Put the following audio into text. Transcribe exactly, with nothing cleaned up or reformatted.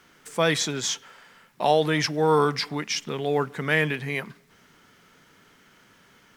faces all these words which the Lord commanded him.